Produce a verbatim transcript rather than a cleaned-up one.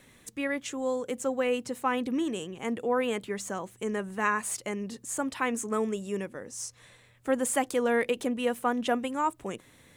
Spiritual, it's a way to find meaning and orient yourself in a vast and sometimes lonely universe. For the secular, it can be a fun jumping-off point.